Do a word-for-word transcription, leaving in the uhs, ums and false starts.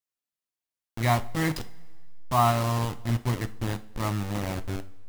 Yeah, first file import request from wherever.